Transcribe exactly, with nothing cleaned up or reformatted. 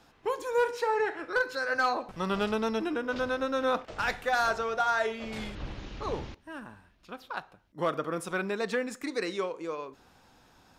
Oddio, l'arciere, l'arciere no. No, no, no, no, no, no, no, no, no, no, no, no. A caso, dai. Oh, ah, ce l'ho fatta. Guarda, per non sapere né leggere né scrivere, io, io...